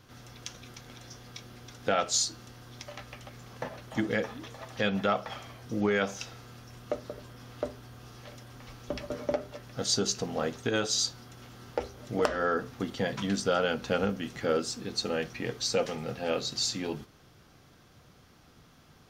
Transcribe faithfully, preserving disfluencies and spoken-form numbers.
that's, you end up with a system like this where we can't use that antenna because it's an I P X seven that has a sealed